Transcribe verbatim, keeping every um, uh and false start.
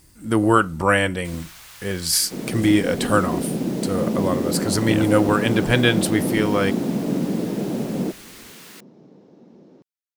the word branding is can be a turnoff to a lot of us. Because, I mean, yeah. you know, we're independents. We feel like